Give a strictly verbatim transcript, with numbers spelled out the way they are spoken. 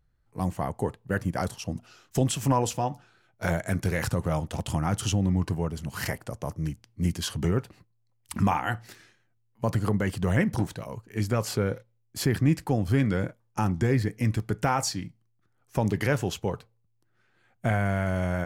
Lang verhaal kort, werd niet uitgezonden. Vond ze van alles van. Uh, en terecht ook wel, want het had gewoon uitgezonden moeten worden. Het is nog gek dat dat niet, niet is gebeurd. Maar wat ik er een beetje doorheen proefde ook, is dat ze zich niet kon vinden aan deze interpretatie van de gravelsport. Uh,